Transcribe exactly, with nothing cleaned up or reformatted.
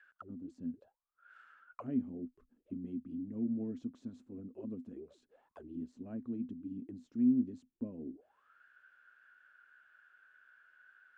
Another said, I hope he may be no more successful in other things than he is likely to be in stringing this bow.